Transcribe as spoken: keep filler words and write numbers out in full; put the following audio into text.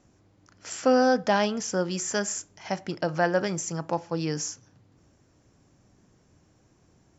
fur dyeing services have been available in Singapore for years